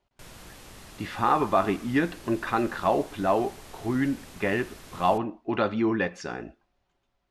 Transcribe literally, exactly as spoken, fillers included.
Die Farbe variiert und kann grau, blau, grün, gelb, braun oder violett sein.